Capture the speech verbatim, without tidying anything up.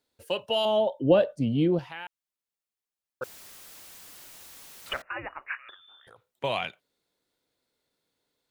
football. What do you have? But